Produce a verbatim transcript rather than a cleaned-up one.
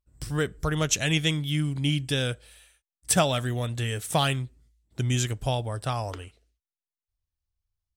pr- pretty much anything you need to tell everyone to find the music of Paul Bartolome.